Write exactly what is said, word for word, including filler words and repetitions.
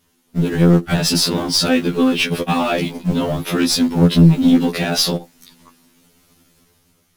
The river passes alongside the village of Ai, known for its important medieval castle.